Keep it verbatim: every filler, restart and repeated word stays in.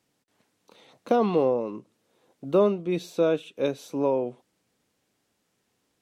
Come on, don't be such a slob.